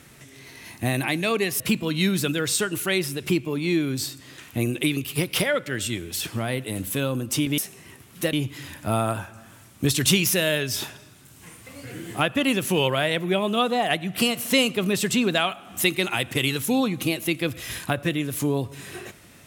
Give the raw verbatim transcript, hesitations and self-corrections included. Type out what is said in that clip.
And I notice people use them. There are certain phrases that people use and even characters use, right, in film and T V. That uh, Mister T says, I pity the fool, right? We all know that. You can't think of Mister T without thinking, I pity the fool. You can't think of I pity the fool